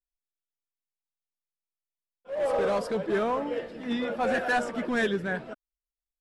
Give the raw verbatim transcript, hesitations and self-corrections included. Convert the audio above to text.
Esperar os campeões e fazer festa aqui com eles, né?